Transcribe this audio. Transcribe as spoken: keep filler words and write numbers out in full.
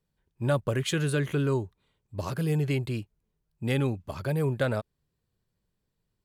నా పరీక్ష రిజల్ట్లలో బాగాలేనిదేంటి? నేను బాగానే ఉంటానా?